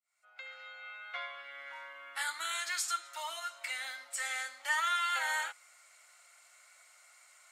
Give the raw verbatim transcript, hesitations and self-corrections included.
Am I just a poor contender?